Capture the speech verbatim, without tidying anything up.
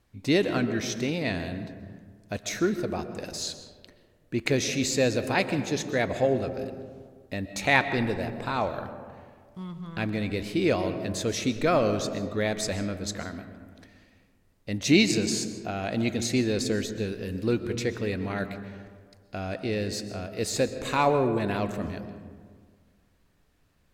did understand a truth about this, because she says, if I can just grab a hold of it and tap into that power, mm-hmm. I'm going to get healed. And so she goes and grabs the hem of his garment. And Jesus, uh, and you can see this, there's the, in Luke, particularly in Mark, uh, is uh, it said power went out from him.